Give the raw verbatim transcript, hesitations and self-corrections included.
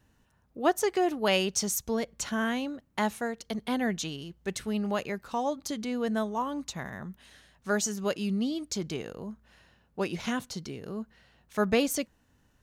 What's a good way to split time, effort, and energy between what you're called to do in the long term versus what you need to do, what you have to do, for basic